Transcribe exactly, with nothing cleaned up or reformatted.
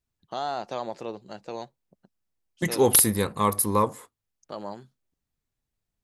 Ha tamam hatırladım. Ha, tamam. üç Söyle. obsidyen artı lav. Tamam.